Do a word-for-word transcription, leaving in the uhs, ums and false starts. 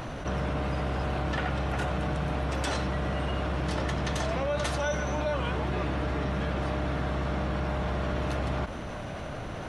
Arabanın sahibi burada mı?